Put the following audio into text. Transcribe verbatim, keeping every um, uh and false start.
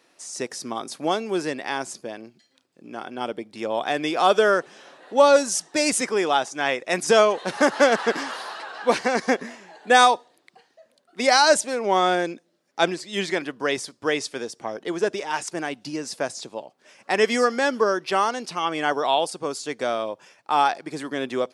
six months. One was in Aspen, not, not a big deal, and the other was basically last night. And so, now, the Aspen one, I'm just you're just going to brace brace for this part. It was at the Aspen Ideas Festival. And if you remember, John and Tommy and I were all supposed to go uh, because we were going to do a